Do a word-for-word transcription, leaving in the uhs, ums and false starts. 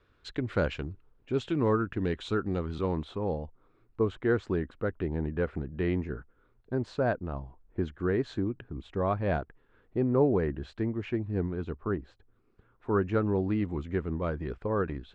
This confession, just in order to make certain of his own soul, though scarcely expecting any definite danger, and sat now, his gray suit and straw hat in no way distinguishing him as a priest, for a general leave was given by the authorities,